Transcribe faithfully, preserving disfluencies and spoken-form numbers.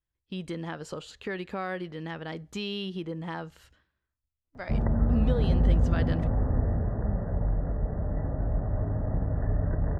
He didn't have a social security card. He didn't have an I D. He didn't have right. a million things of identification.